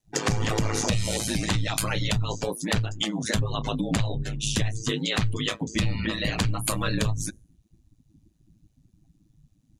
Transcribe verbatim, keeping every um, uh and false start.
Я прошел полземли, я проехал полсвета и уже было подумал, счастья нету, я купил билет на самолет.